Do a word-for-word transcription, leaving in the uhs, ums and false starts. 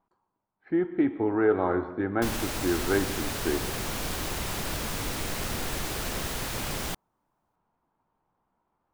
Few people realize the immensity of vacancy.